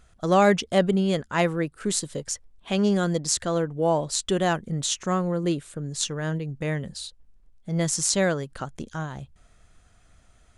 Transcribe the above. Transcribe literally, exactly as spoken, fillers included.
A large ebony and ivory crucifix hanging on the discolored wall stood out in strong relief from the surrounding bareness, and necessarily caught the eye.